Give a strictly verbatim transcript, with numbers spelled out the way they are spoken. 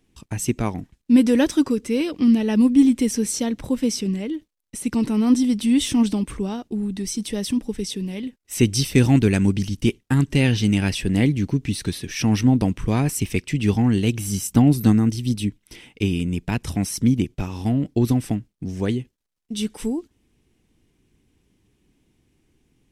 à ses parents. Mais de l'autre côté, on a la mobilité sociale professionnelle. C'est quand un individu change d'emploi ou de situation professionnelle. C'est différent de la mobilité intergénérationnelle du coup puisque ce changement d'emploi s'effectue durant l'existence d'un individu et n'est pas transmis des parents aux enfants, vous voyez. Du coup,